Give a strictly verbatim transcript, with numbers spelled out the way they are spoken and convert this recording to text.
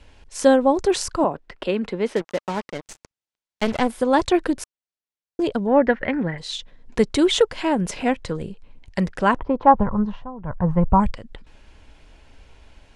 Sir Walter Scott came to visit the artist, and as the latter could say a word of English, the two shook hands heartily and clapped each other on the shoulder as they parted.